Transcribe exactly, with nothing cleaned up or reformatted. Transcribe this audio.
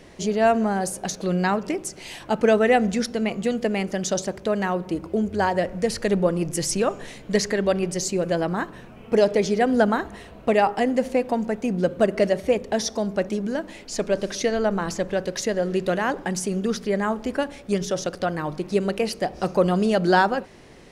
Girem els clubs nàutics, aprovarem justament, juntament amb el sector nàutic un pla de descarbonització, descarbonització de la mà, protegirem la mà, però hem de fer compatible, perquè de fet és compatible la protecció de la mà, la protecció del litoral, en la indústria nàutica i en el sector nàutic, i amb aquesta economia blava.